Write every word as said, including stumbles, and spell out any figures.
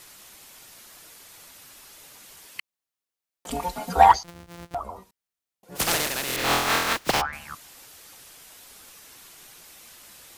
Glass.